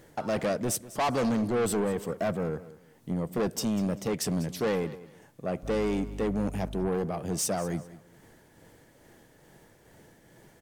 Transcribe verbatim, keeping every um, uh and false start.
like a, this problem then goes away forever, you know, for the team that takes him in a trade. Like they, they won't have to worry about his salary